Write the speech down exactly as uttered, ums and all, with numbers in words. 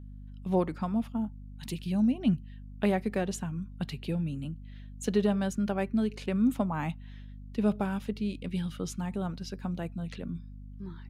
og hvor det kommer fra, og det giver jo mening. Og jeg kan gøre det samme, og det giver jo mening. Så det der med sådan, der var ikke noget i klemme for mig. Det var bare fordi, at vi havde fået snakket om det, så kom der ikke noget i klemme. Nej.